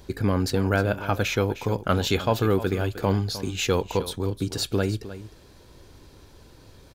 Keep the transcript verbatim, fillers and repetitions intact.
The commands in Revit have a shortcut, and as you hover over the icons, these shortcuts will be displayed.